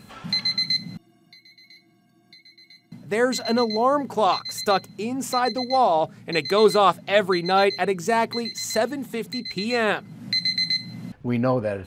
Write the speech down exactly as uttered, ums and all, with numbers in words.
There's an alarm clock stuck inside the wall, and it goes off every night at exactly seven fifty p m We know that